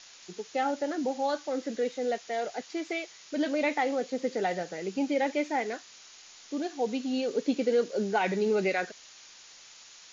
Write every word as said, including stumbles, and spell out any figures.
तो क्या होता है ना बहुत कंसंट्रेशन लगता है और अच्छे से मतलब मेरा टाइम अच्छे से चला जाता है। लेकिन तेरा कैसा है ना, तूने हॉबी की थी कि तेरे गार्डनिंग वगैरह